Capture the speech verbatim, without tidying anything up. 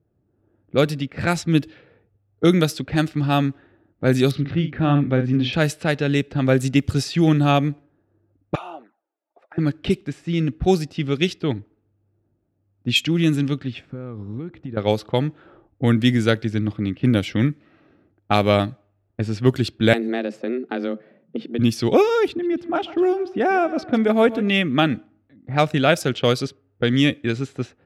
Leute, die krass mit irgendwas zu kämpfen haben, weil sie aus dem Krieg kamen, weil sie eine scheiß Zeit erlebt haben, weil sie Depressionen haben. Bam! Auf einmal kickt es sie in eine positive Richtung. Die Studien sind wirklich verrückt, die da rauskommen. Und wie gesagt, die sind noch in den Kinderschuhen. Aber es ist wirklich Plant Medicine. Also ich bin nicht so, oh, ich nehme jetzt Mushrooms. Ja, was können wir heute nehmen? Mann, Healthy Lifestyle Choices, bei mir, das ist das